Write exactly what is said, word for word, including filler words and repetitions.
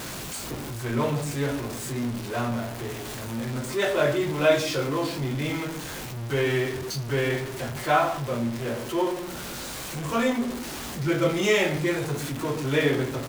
ולא מצליח לשים מילה מהפה. אני מצליח להגיד אולי שלוש מילים בדקה במקרה הטוב. אתם יכולים לדמיין, כן, את הדפיקות לב, את